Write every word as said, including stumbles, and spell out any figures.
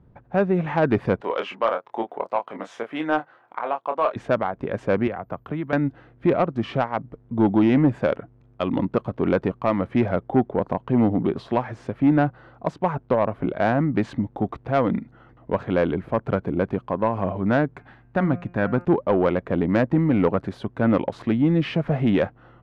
هذه الحادثة أجبرت كوك وطاقم السفينة على قضاء سبعة أسابيع تقريبا في أرض شعب غوغويميثر. المنطقة التي قام فيها كوك وطاقمه بإصلاح السفينة أصبحت تعرف الآن باسم كوك تاون، وخلال الفترة التي قضاها هناك تم كتابة أول كلمات من لغة السكان الأصليين الشفهية،